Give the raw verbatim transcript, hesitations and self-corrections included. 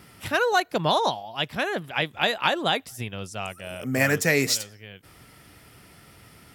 kind of like them all. I kind of I I, I liked Xenosaga. Mana Taste.